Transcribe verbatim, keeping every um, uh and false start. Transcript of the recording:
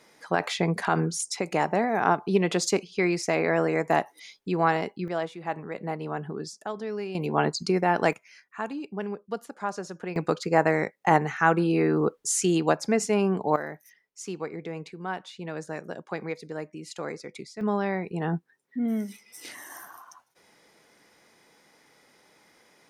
collection comes together. Um, you know, just to hear you say earlier that you wanted, you realized you hadn't written anyone who was elderly and you wanted to do that. Like, how do you, when, what's the process of putting a book together, and how do you see what's missing or see what you're doing too much? You know, is that a point where you have to be like, these stories are too similar, you know? Hmm.